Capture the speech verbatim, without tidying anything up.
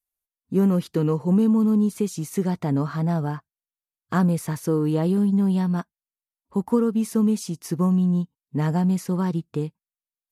世の人の褒め物にせし姿の花は、雨誘う弥生の山、ほころび染めしつぼみに眺めそわりて、